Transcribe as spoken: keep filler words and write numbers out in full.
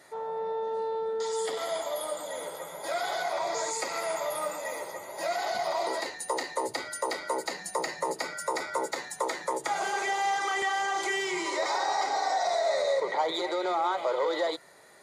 उठाइए दोनों हाथ और हो जाइए।